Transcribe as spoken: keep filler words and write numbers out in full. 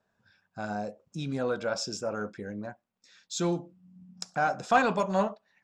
uh, email addresses that are appearing there. So uh, the final button on it